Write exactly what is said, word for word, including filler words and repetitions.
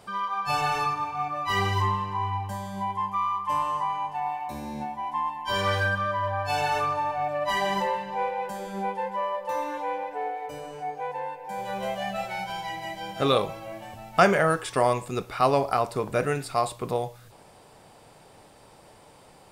Hello, I'm Eric Strong from the Palo Alto Veterans Hospital